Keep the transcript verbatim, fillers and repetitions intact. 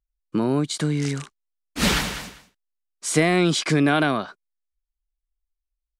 もう一度言うよ。せん引くななは